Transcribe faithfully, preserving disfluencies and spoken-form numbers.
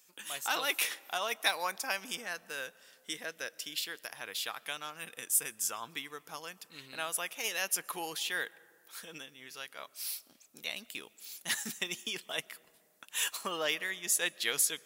My I like I like that one time he had the he had that T-shirt that had a shotgun on it. It said zombie repellent, mm-hmm. and I was like, hey, that's a cool shirt. And then he was like, oh, thank you. And then he like later you said Joseph